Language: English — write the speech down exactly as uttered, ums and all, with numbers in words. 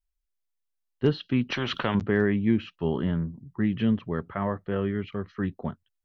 This features come very useful in regions where power failures are frequent.